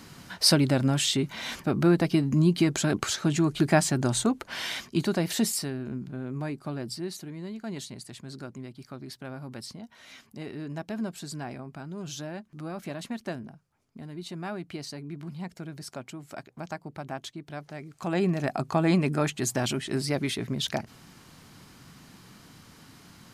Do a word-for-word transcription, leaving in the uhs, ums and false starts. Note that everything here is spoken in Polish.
Solidarności. Były takie dni, kiedy przychodziło kilkaset osób i tutaj wszyscy moi koledzy, z którymi no niekoniecznie jesteśmy zgodni w jakichkolwiek sprawach obecnie, na pewno przyznają panu, że była ofiara śmiertelna. Mianowicie mały piesek, Bibunia, który wyskoczył w ataku padaczki, prawda? Kolejny, kolejny gość zdarzył się, zjawił się w mieszkaniu.